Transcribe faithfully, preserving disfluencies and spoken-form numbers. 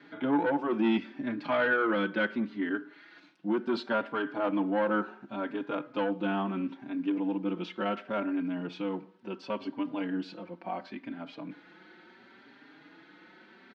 Go over the entire uh, decking here with this Scotch-Brite pad in the water, uh, get that dulled down and, and give it a little bit of a scratch pattern in there so that subsequent layers of epoxy can have some.